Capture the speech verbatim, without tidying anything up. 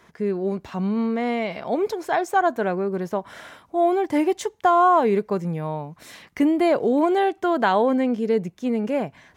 그 밤에 엄청 쌀쌀하더라고요. 그래서 어, 오늘 되게 춥다 이랬거든요. 근데 오늘 또 나오는 길에 느끼는 게